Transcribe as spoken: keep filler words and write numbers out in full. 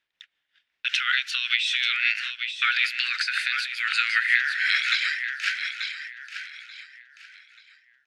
The targets I'll be shooting are these blocks of fence boards over here.